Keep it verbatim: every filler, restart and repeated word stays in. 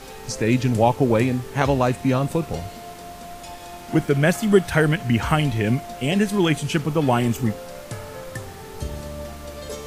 the stage and walk away and have a life beyond football. With the Messi retirement behind him and his relationship with the Lions re